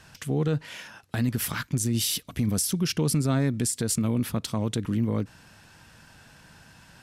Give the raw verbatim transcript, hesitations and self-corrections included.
wurde. Einige fragten sich, ob ihm was zugestoßen sei, bis der Snowden-Vertraute Greenwald